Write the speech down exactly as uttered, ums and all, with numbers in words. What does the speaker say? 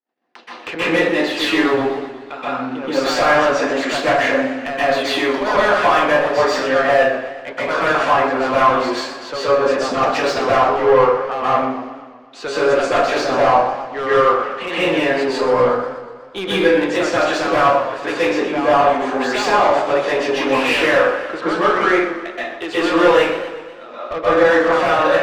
commitment to um, you know, silence and introspection as to clarifying that voice in your head and clarifying those values so that it's not just about your um, so that it's not just about your opinions or even it's not just about the things that you value for yourself, but things that you want to share. Because Mercury is really a very profound